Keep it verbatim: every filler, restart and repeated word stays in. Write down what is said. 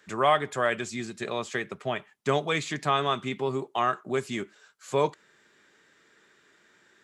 derogatory. I just use it to illustrate the point. Don't waste your time on people who aren't with you. Focus